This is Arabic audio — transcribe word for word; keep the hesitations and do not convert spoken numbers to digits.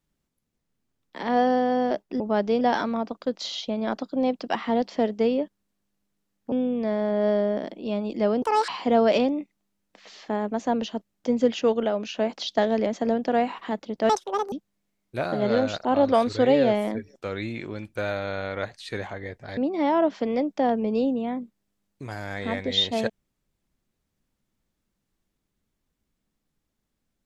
أه وبعدين لا ما اعتقدش، يعني اعتقد ان هي بتبقى حالات فردية. إن آه، يعني لو انت رايح روقان، فمثلا مش هتنزل شغل او مش رايح تشتغل، يعني مثلا لو انت رايح هتريتاير في البلد دي فغالبا مش لا، هتتعرض لعنصرية عنصرية في يعني. الطريق وانت رايح تشتري حاجات عادي. مين هيعرف ان انت منين يعني؟ ما يعني محدش هي